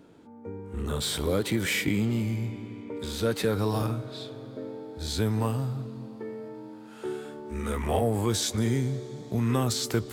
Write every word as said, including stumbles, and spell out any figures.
На Сватівщині затяглась зима, немов весни у нас тепер